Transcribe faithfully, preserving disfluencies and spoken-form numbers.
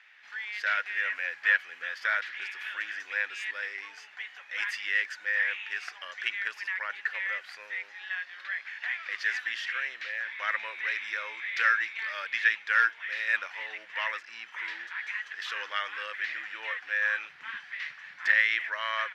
Shout out to them, man. Definitely, man. Shout out to Mister Freezy, Land of Slaves, A T X, man. Piss, uh, Pink Pistols project coming up soon. H S B Stream, man. Bottom Up Radio, Dirty, uh, D J Dirt, man. The whole Ballers Eve crew. They show a lot of love in New York, man. Dave, Rob,